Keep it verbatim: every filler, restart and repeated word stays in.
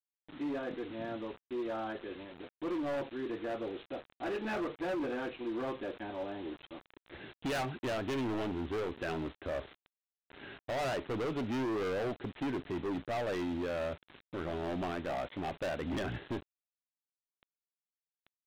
D I could handle, P I could handle. Putting all three together was tough. I didn't have a pen that actually wrote that kind of language. So. Yeah, yeah, getting the ones and zeros down was tough. All right, for those of you who are old computer people, you probably uh, are going, oh my gosh, not that again.